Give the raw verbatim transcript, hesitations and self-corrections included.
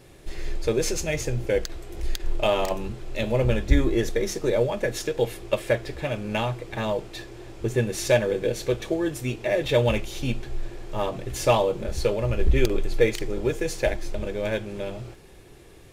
So this is nice and thick. Um, and what I'm going to do is basically I want that stipple effect to kind of knock out within the center of this, but towards the edge I want to keep um, its solidness. So what I'm going to do is basically with this text, I'm going to go ahead and uh,